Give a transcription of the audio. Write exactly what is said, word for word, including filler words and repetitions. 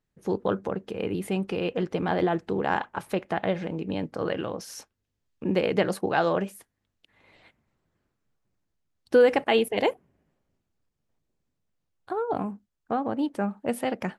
fútbol porque dicen que el tema de la altura afecta el rendimiento de los, de, de los jugadores. ¿Tú de qué país eres? Oh, oh, bonito, es cerca.